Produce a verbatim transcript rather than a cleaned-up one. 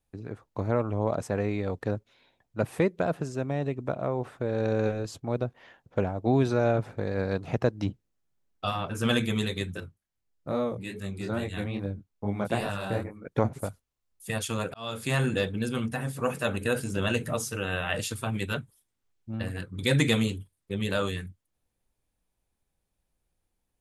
في القاهرة اللي هو أثرية وكده. لفيت بقى في الزمالك بقى، وفي اسمه إيه ده، في العجوزة، في الحتت دي. اه الزمالك جميلة جدا اه، جدا جدا الزمالك يعني. جميلة والمتاحف فيها فيها جم- تحفة. فيها شغل، اه فيها ال... بالنسبة للمتاحف، رحت قبل كده في الزمالك قصر آه، عائشة فهمي ده. مم. آه بجد جميل، جميل قوي يعني.